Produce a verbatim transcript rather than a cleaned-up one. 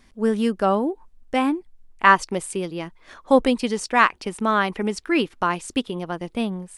"Will you go, Ben?" asked Miss Celia, hoping to distract his mind from his grief by speaking of other things.